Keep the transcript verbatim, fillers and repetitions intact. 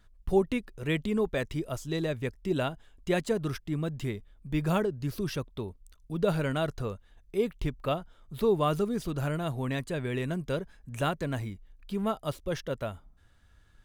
Photic retinopathy असलेल्या व्यक्तीला त्याच्या दृष्टीमध्ये बिघाड दिसू शकतो, उदाहरणार्थ, एक ठिपका जो वाजवी सुधारणा होण्याच्या वेळेनंतर जात नाही किंवा अस्पष्टता.